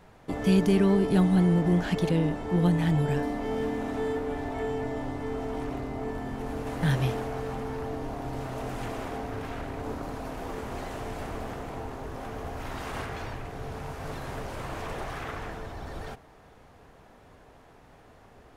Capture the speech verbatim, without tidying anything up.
대대로 영원무궁하기를 원하노라. 아멘.